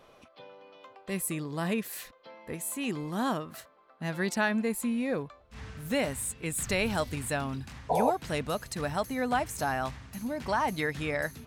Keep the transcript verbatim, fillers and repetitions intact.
They see life. They see love. Every time they see you. This is Stay Healthy Zone, your playbook to a healthier lifestyle, and we're glad you're here.